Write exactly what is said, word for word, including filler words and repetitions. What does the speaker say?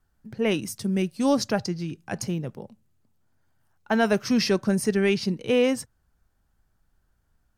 place to make your strategy attainable. Another crucial consideration is